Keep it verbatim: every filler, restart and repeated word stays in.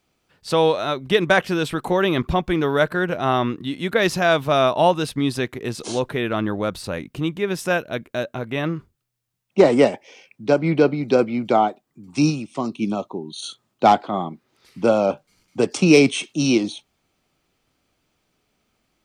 So uh, getting back to this recording and pumping the record, um, you, you guys have uh, all this music is located on your website. Can you give us that uh, uh, again? Yeah, yeah. w w w dot the funky knuckles dot com. The the T H E is